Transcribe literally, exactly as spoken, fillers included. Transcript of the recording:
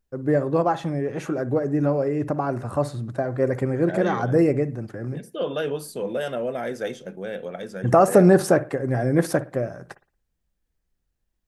بياخدوها بقى عشان يعيشوا الاجواء دي، اللي هو ايه تبع التخصص بتاعه كده، لكن غير كده ايوه عاديه جدا، يا فاهمني؟ اسطى والله، بص والله انا ولا عايز اعيش اجواء ولا عايز اعيش انت اصلا بتاع. نفسك يعني نفسك